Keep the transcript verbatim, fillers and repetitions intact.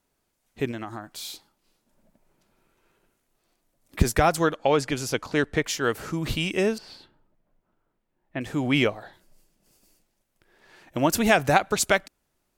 hidden in our hearts. Because God's word always gives us a clear picture of who he is and who we are. And once we have that perspective,